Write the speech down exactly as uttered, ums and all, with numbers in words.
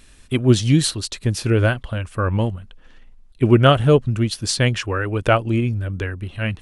It was useless to consider that plan for a moment. It would not help them to reach the sanctuary without leading them there behind him.